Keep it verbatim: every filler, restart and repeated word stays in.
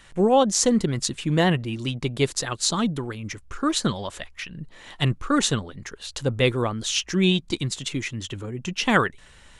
Broad sentiments of humanity lead to gifts outside the range of personal affection and personal interest, to the beggar on the street, to institutions devoted to charity.